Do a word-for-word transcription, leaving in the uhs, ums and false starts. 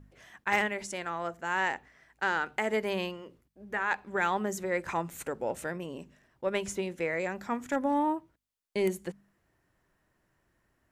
I understand all of that. Um, editing, that realm is very comfortable for me. What makes me very uncomfortable is the